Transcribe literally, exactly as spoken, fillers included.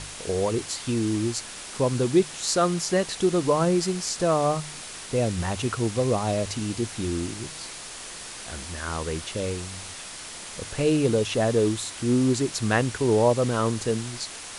all its hues, from the rich sunset to the rising star, their magical variety diffuse. And now they change. A paler shadow strews its mantle o'er the mountains,